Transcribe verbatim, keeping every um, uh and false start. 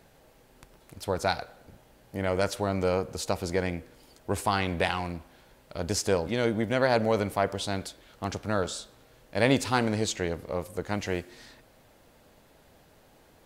That's where it's at. You know, that's when the, the stuff is getting refined down, uh, distilled. You know, we've never had more than five percent entrepreneurs at any time in the history of, of the country.